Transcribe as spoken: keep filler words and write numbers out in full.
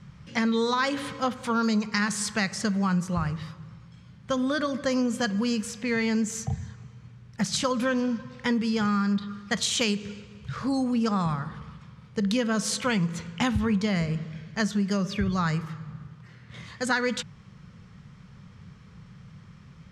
and life-affirming aspects of one's life. The little things that we experience as children and beyond that shape who we are, that give us strength every day as we go through life. As I return